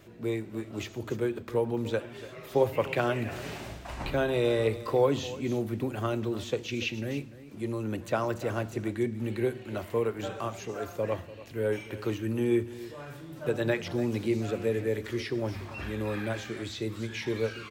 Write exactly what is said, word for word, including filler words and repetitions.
We, we, we spoke about the problems that Forfar can can uh, cause, you know, if we don't handle the situation right. You know, the mentality had to be good in the group, and I thought it was absolutely thorough throughout, because we knew that the next goal in the game was a very, very crucial one, you know, and that's what we said, make sure that